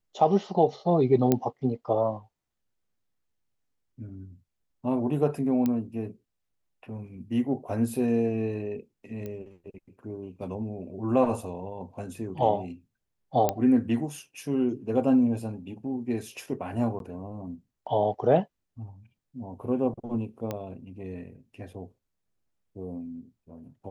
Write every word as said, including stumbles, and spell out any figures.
잡을 수가 없어. 이게 너무 바뀌니까. 음. 아, 우리 같은 경우는 이게 좀 미국 관세 그가 너무 올라가서 어, 관세율이 어, 우리는 미국 수출 내가 다니는 회사는 미국에 수출을 많이 하거든. 어, 그래? 어, 어, 그러다 보니까 이게 계속 좀